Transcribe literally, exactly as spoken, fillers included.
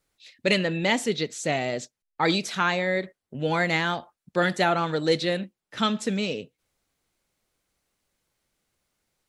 But in the message, it says, are you tired, worn out, burnt out on religion? Come to me.